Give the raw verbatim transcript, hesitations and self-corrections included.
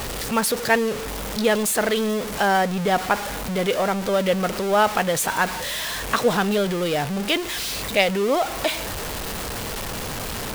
masukan yang sering uh, didapat dari orang tua dan mertua pada saat aku hamil dulu ya. Mungkin kayak dulu eh